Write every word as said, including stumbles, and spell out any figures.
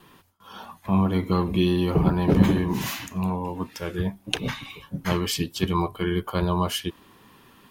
Umurenge wabwiye Yohana imbibi n'uwa Butare na Bishekeri mu karere ka Nyamasheke.